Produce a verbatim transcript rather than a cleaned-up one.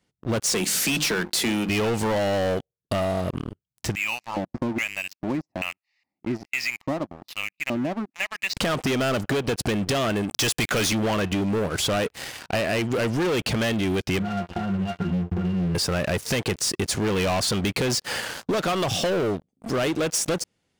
let's say, feature to the overall um, to the overall program that is Boys Town is is incredible. So you know, never never discount the amount of good that's been done, and just because you want to do more. So I I, I really commend you with the amount of time and effort you put in this, and I, I think it's it's really awesome because, look, on the whole, right? Let's let's